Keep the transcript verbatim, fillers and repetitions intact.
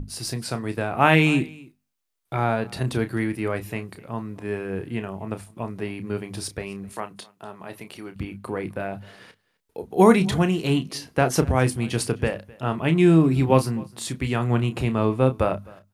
succinct summary there. I uh, tend to agree with you. I think on the you know on the on the moving to Spain front, um, I think he would be great there. Already twenty-eight. That surprised me just a bit. Um, I knew he wasn't super young when he came over, but